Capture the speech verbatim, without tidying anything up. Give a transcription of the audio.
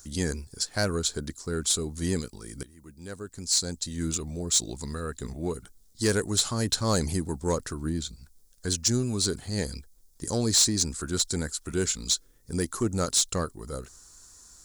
Again, as Hatteras had declared so vehemently that he would never consent to use a morsel of American wood. Yet it was high time he were brought to reason. As June was at hand, the only season for distant expeditions, and they could not start without